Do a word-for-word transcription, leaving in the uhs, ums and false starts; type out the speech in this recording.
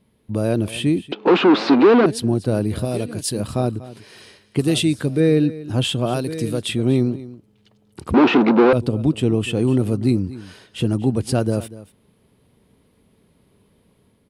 בעיה נפשית, או שהוא סיגל לעצמו את ההליכה על הקצה אחד, כדי שיקבל השראה לכתיבת שירים, כמו של גיבורי התרבות שלו שהיו נוודים, שנגעו בצד האף.